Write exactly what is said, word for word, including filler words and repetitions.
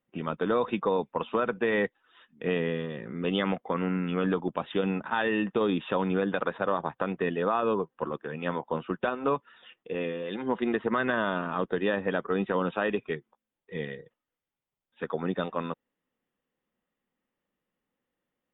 climatológico. Por suerte, eh, veníamos con un nivel de ocupación alto y ya un nivel de reservas bastante elevado, por lo que veníamos consultando. Eh, el mismo fin de semana, autoridades de la provincia de Buenos Aires que eh, se comunican con nosotros